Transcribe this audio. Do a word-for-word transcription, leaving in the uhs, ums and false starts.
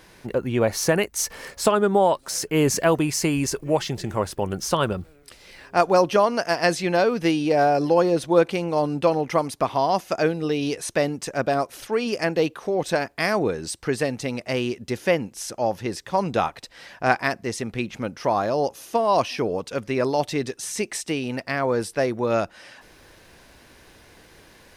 At the U S Senate, Simon Marks is L B C's Washington correspondent. Simon. Uh, well, John, as you know, the uh, lawyers working on Donald Trump's behalf only spent about three and a quarter hours presenting a defense of his conduct uh, at this impeachment trial, far short of the allotted sixteen hours they were